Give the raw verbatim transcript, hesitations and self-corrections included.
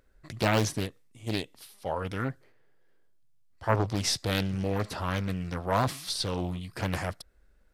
The guys that hit it farther probably spend more time in the rough, so you kind of have to